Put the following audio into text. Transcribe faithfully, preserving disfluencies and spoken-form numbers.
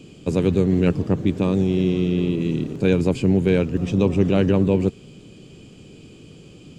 Zawiodłem jako kapitan i tak jak zawsze mówię, jak mi się dobrze gra, gram dobrze.